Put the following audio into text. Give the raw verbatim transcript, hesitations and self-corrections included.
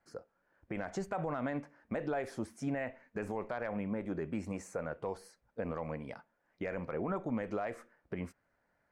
Prin acest abonament, MedLife susține dezvoltarea unui mediu de business sănătos în România. Iar împreună cu MedLife, prin